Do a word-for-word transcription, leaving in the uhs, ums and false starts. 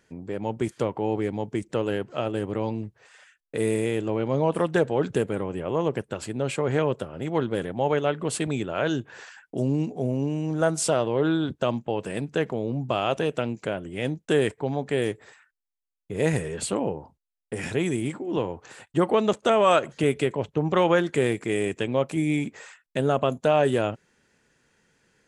Hemos visto a Kobe, hemos visto a, Le, a LeBron, eh, lo vemos en otros deportes, pero diablo, lo que está haciendo Shohei Ohtani, volveremos a ver algo similar. Un, un lanzador tan potente con un bate tan caliente, es como que, ¿qué es eso? Es ridículo. Yo cuando estaba, que, que acostumbro ver, que, que tengo aquí en la pantalla,